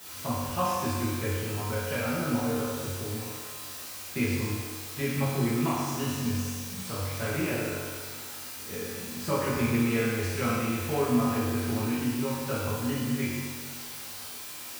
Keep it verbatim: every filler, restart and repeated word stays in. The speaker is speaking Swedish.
fantastisk utveckling man börjar träna med Mario också på det som, det, man får ju massvis med saker serverade. Eh, saker och ting är mer och mer strömlinjeformade utifrån hur idrotten har blivit.